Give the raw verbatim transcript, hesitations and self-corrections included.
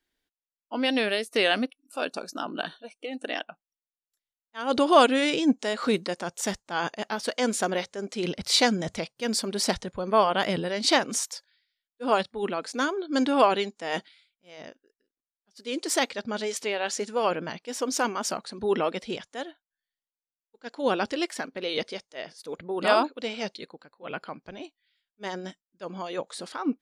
Om jag nu registrerar mitt företagsnamn där, räcker inte det då? Ja, då har du inte skyddet att sätta, alltså ensamrätten till ett kännetecken som du sätter på en vara eller en tjänst. Du har ett bolagsnamn, men du har inte, eh, alltså det är inte säkert att man registrerar sitt varumärke som samma sak som bolaget heter. Coca-Cola till exempel är ju ett jättestort bolag, ja. Och det heter ju Coca-Cola Company. Men de har ju också Fanta